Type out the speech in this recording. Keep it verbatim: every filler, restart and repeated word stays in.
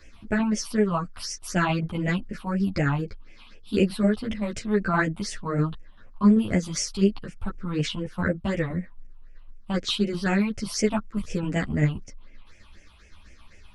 By Mister Locke's side the night before he died, he exhorted her to regard this world only as a state of preparation for a better, that she desired to sit up with him that night,